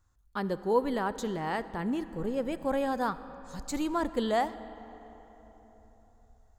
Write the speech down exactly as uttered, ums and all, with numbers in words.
அந்த கோவில் ஆற்றுல தண்ணீர் குறையவே குறையாதாம். ஆச்சரியமா இருக்குல்ல!